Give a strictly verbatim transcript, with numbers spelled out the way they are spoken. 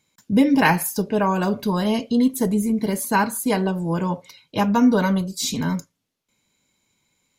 Ben presto però l'autore inizia a disinteressarsi al lavoro e abbandona medicina.